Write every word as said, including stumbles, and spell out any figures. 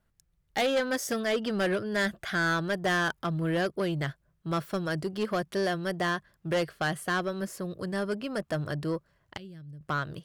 ꯑꯩ ꯑꯃꯁꯨꯡ ꯑꯩꯒꯤ ꯃꯔꯨꯞꯅ ꯊꯥ ꯑꯃꯗ ꯑꯃꯨꯔꯛ ꯑꯣꯏꯅ ꯃꯐꯝ ꯑꯗꯨꯒꯤ ꯍꯣꯇꯦꯜ ꯑꯃꯗ ꯕ꯭ꯔꯦꯛꯐꯥꯁꯠ ꯆꯥꯕ ꯑꯃꯁꯨꯡ ꯎꯅꯕꯒꯤ ꯃꯇꯝ ꯑꯗꯨ ꯑꯩ ꯌꯥꯝꯅ ꯄꯥꯝꯃꯤ꯫